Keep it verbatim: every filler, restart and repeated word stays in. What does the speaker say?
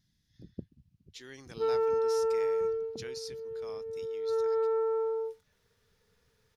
During the Lavender Scare, Joseph McCarthy used ac-